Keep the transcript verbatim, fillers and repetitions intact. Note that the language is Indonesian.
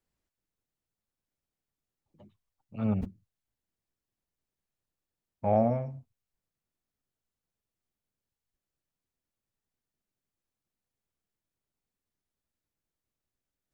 Hmm. Oh,